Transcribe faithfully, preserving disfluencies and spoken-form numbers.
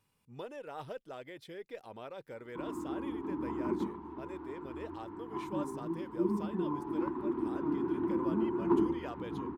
મને રાહત લાગે છે કે અમારા કરવેરા સારી રીતે તૈયાર છે અને તે મને આત્મવિશ્વાસ સાથે વ્યવસાયના વિસ્તરણ પર ધ્યાન કેન્દ્રિત કરવાની મંજૂરી આપે છે.